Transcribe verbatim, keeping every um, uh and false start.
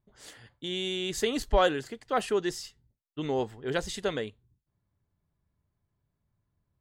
E sem spoilers, o que, que tu achou desse, do novo? Eu já assisti também.